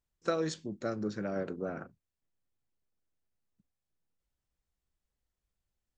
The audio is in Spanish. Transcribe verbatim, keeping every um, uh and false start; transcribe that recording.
estado disputándose, la verdad.